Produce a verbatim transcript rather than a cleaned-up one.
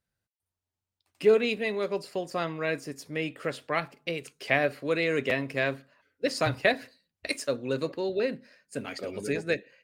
Good evening, Wickles full-time Reds. It's me, Chris Brack. It's Kev. We're here again, Kev. This time, Kev, it's a Liverpool win. It's a nice novelty, isn't it?